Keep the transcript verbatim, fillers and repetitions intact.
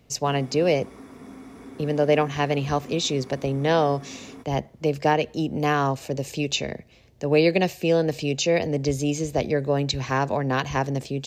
just want to do it, even though they don't have any health issues, but they know that they've got to eat now for the future. The way you're going to feel in the future and the diseases that you're going to have or not have in the future